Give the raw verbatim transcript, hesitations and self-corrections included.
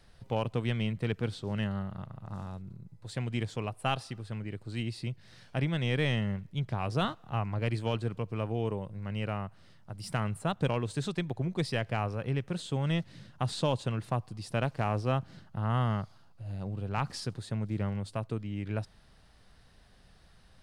porta ovviamente le persone a, a, possiamo dire, sollazzarsi, possiamo dire così, sì, a rimanere in casa, a magari svolgere il proprio lavoro in maniera a distanza, però allo stesso tempo comunque si è a casa, e le persone associano il fatto di stare a casa a eh, un relax, possiamo dire, a uno stato di rilassamento.